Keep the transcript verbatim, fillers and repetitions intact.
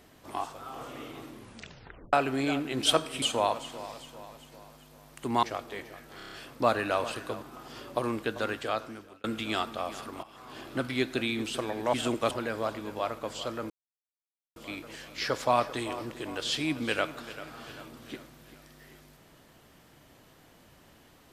आलमीन इन सब की सवाब तुम चाहते हैं, बारिलाओ से कब और उनके दर्जात में बुलंदियाँ अता फरमा। नबी करीम सल्लल्लाहु अलैहि मुबारक वसल्लम की शफातें उनके नसीब में रख।